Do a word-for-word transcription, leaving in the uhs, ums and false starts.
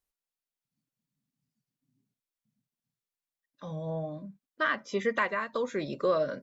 哦，那其实大家都是一个